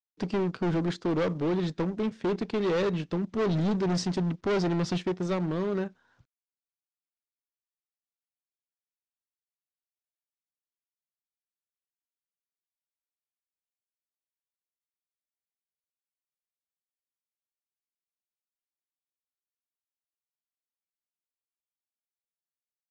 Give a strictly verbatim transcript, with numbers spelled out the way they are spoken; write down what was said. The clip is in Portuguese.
que, que o jogo estourou a bolha, de tão bem feito que ele é, de tão polido, no sentido de, pô, as animações feitas à mão, né?